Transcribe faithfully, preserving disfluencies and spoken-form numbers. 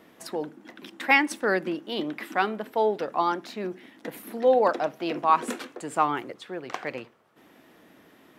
We'll transfer the ink from the folder onto the floor of the embossed design. It's really pretty.